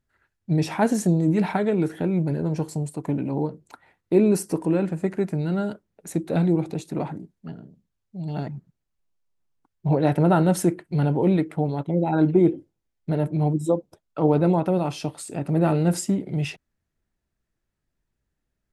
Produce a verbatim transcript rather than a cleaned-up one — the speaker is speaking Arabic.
مش حاسس ان دي الحاجه اللي تخلي البني ادم شخص مستقل. اللي هو ايه الاستقلال في فكره ان انا سبت اهلي ورحت عشت لوحدي يعني. يعني هو الاعتماد على نفسك، ما انا بقول لك هو معتمد على البيت. ما انا ما هو بالظبط، هو ده معتمد على الشخص. اعتمادي على نفسي مش